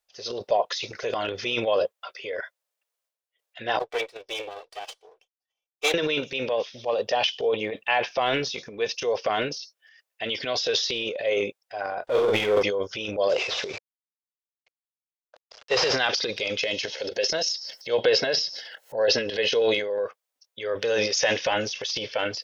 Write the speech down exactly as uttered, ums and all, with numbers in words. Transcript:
there's a little box. You can click on a Veeam wallet up here, and that will bring to the Veeam wallet dashboard. In the Veeam wallet dashboard, you can add funds, you can withdraw funds, and you can also see a uh, overview of your Veeam wallet history. This is an absolute game changer for the business, your business, or as an individual, your your ability to send funds, receive funds.